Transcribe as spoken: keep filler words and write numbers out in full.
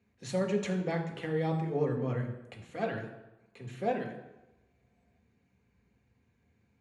The sergeant turned back to carry out the order, muttering, "Confederate? Confederate?"